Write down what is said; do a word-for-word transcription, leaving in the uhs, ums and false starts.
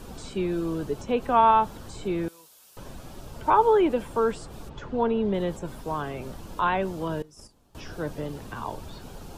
to the takeoff to probably the first twenty minutes of flying, I was tripping out.